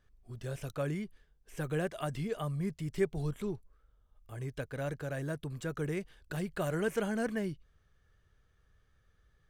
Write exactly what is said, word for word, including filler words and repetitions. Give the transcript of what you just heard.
उद्या सकाळी सगळ्यात आधी आम्ही तिथे पोहोचू आणि तक्रार करायला तुमच्याकडे काही कारणच राहणार नाही.